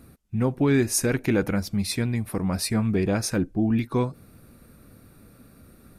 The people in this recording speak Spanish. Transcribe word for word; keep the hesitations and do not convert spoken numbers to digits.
No puede ser que la transmisión de información veraz al público